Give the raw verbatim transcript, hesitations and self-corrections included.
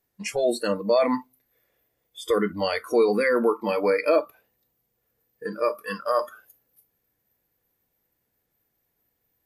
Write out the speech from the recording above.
holes down the bottom. Started my coil there, worked my way up and up and up.